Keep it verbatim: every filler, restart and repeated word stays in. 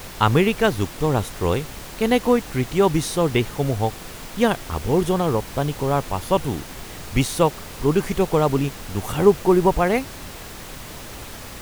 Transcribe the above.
আমেৰিকা যুক্তৰাষ্ট্ৰই কেনেকৈ তৃতীয় বিশ্বৰ দেশসমূহক ইয়াৰ আৱৰ্জনা ৰপ্তানি কৰাৰ পাছতো বিশ্বক প্ৰদূষিত কৰা বুলি দোষাৰোপ কৰিব পাৰে?